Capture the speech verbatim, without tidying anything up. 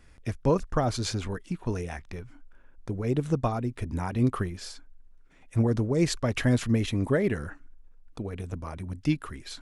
If both processes were equally active, the weight of the body could not increase, and were the waste by transformation greater, the weight of the body would decrease.